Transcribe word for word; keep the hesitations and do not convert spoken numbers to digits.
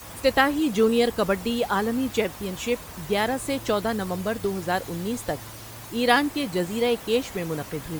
इफ्तिताही junior kabaddi आलमी championship ग्यारह से चौदह नवंबर दो हज़ार उन्नीस तक ईरान के जजीरा केश में मुनक़िद हुई।